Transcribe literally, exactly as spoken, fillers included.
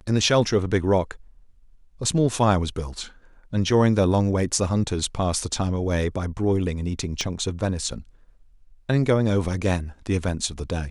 In the shelter of a big rock, a small fire was built, and during their long waits the hunters passed the time away by broiling and eating chunks of venison, and in going over again the events of the day.